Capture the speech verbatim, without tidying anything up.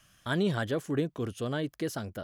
आनी हाज्या फुडें करचो ना इतकें सांगतात.